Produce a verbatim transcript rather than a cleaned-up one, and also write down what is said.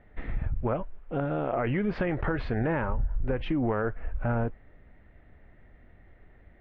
Well, uh, are you the same person now that you were uh,